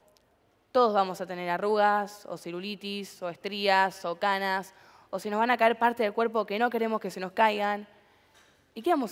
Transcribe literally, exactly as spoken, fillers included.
Todos vamos a tener arrugas, o celulitis, o estrías, o canas, o se nos van a caer partes del cuerpo que no queremos que se nos caigan. ¿Y qué vamos